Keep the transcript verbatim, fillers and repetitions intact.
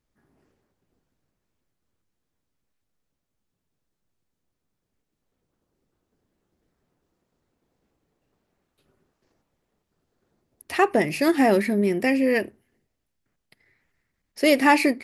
它本身还有生命，但是所以它是